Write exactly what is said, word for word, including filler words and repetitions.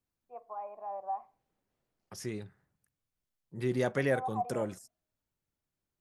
tiempo ahí, la verdad. Sí, yo iría a ¿Tú qué pelear con bajarías? trolls.